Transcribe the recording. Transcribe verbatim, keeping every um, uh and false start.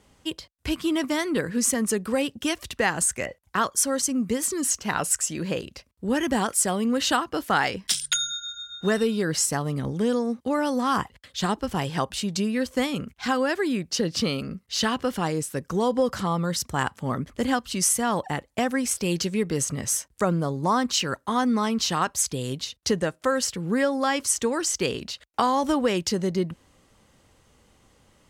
Picking a vendor who sends a great gift basket? Outsourcing business tasks you hate? What about selling with Shopify? Whether you're selling a little or a lot, Shopify helps you do your thing, however you cha-ching. Shopify is the global commerce platform that helps you sell at every stage of your business. From the launch your online shop stage to the first real-life store stage, all the way to the... Did-